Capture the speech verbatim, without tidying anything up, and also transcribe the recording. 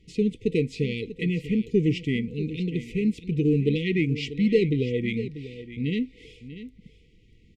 Aggressionspotenzial in der Fankurve stehen und andere Fans bedrohen, beleidigen, Spieler beleidigen, ne?